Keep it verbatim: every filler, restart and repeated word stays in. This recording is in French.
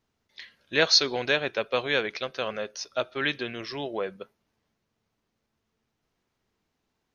L'ère secondaire est apparue avec l'Internet, appelé de nos jours Web.